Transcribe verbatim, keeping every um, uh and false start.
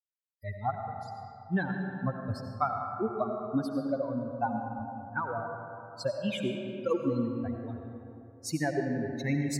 kay Marcos na magpasipag upang mas magkaroon ng tamang pag-unawa sa issue kaugnay ng Taiwan. Sinabi naman ng Chinese